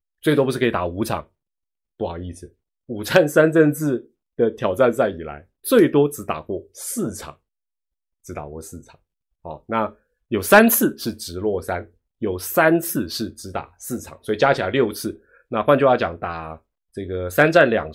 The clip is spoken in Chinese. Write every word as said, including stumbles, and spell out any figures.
最多不是可以打五场？不好意思，五战三振制的挑战赛以来，最多只打过四场，只打过四场。哦，那有三次是直落三，有三次是只打四场，所以加起来六次。那换句话讲，打这个三战两